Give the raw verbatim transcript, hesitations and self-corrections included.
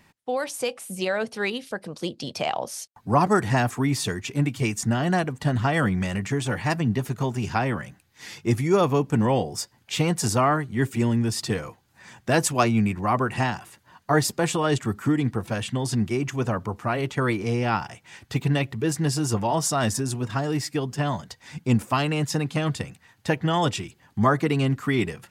four six zero three for complete details. Robert Half research indicates nine out of ten hiring managers are having difficulty hiring. If you have open roles, chances are you're feeling this too. That's why you need Robert Half. Our specialized recruiting professionals engage with our proprietary A I to connect businesses of all sizes with highly skilled talent in finance and accounting, technology, marketing, and creative,